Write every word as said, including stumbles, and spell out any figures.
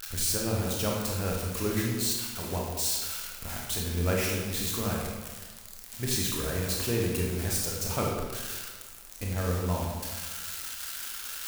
Priscilla has jumped to her conclusions at once, perhaps in emulation of Missus Gray. Missus Gray has clearly given Hester to hope in her own mind.